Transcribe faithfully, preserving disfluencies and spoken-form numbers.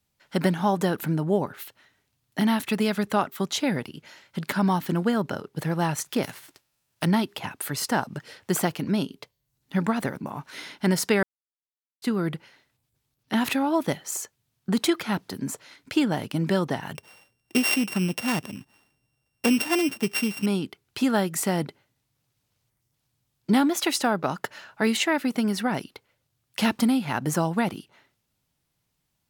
had been hauled out from the wharf, and after the ever-thoughtful Charity had come off in a whaleboat with her last gift, a nightcap for Stubb, the second mate, her brother-in-law, and a spare steward. After all this, the two captains, Peleg and Bildad, issued from the cabin, and turning to the chief mate, Peleg said, "Now, Mister Starbuck, are you sure everything is right? Captain Ahab is all ready."